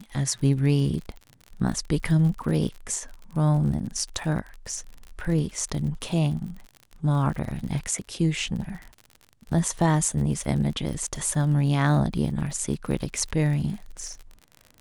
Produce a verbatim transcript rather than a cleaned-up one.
as we read, must become Greeks, Romans, Turks, priest and king, martyr and executioner. Let's fasten these images to some reality in our secret experience.